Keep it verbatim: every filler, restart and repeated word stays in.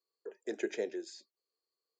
interchanges